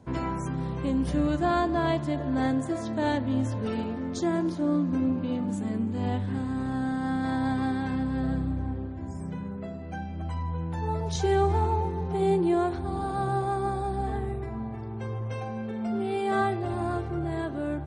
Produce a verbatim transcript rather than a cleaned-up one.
Into the night it blends its very sweet, gentle moonbeams in their hands. Won't you open your heart?